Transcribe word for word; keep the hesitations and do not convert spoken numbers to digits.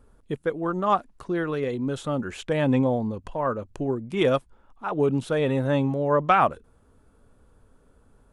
If it were not clearly a misunderstanding on the part of poor Giff, I wouldn't say anything more about it.